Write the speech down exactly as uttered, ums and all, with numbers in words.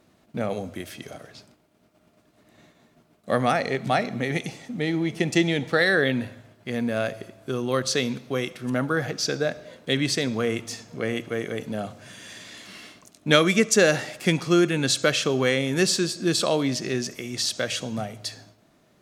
No, it won't be a few hours. Or might, it might, maybe maybe we continue in prayer and, and uh, the Lord's saying, wait, remember I said that? Maybe he's saying, wait, wait, wait, wait, no. No, we get to conclude in a special way, and this is this always is a special night.